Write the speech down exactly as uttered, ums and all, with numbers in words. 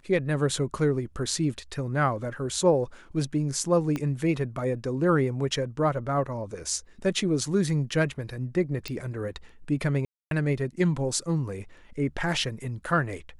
He had never so clearly perceived till now that her soul was being slowly invaded by a delirium which had brought about all this, that she was losing judgment and dignity under it, becoming an animated impulse only, a passion incarnate.